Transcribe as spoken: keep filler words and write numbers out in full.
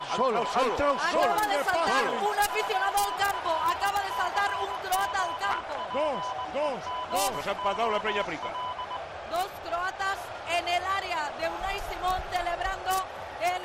Solo, solo, solo. Acaba de saltar un aficionado al campo. Acaba de saltar un croata al campo. Dos, dos, dos. Nos ha empatado la Peña Prica. Dos croatas en el área de Unai Simón celebrando